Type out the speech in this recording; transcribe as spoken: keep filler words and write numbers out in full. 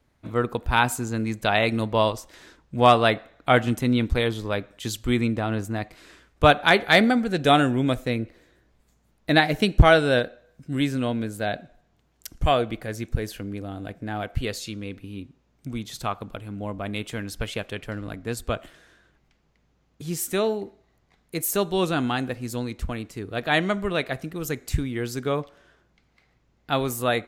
vertical passes and these diagonal balls, while like Argentinian players were like just breathing down his neck. But I, I remember the Donnarumma thing, and I think part of the reason um, is that probably because he plays for Milan. Like now at P S G, maybe he, we just talk about him more by nature, and especially after a tournament like this. But he's still, it still blows my mind that he's only twenty-two. Like I remember, like I think it was like two years ago, I was like,